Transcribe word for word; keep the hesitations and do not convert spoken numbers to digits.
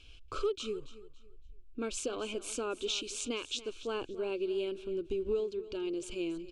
Could you? Marcella had sobbed as she snatched the flat and raggedy end from the bewildered Dinah's hand.